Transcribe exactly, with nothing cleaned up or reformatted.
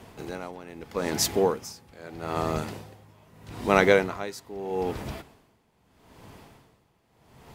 and then I went into playing sports. And uh, when I got into high school,